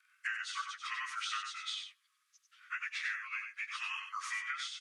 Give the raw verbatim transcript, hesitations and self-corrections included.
it starts to cut off your senses, and you can't really be calm or focused.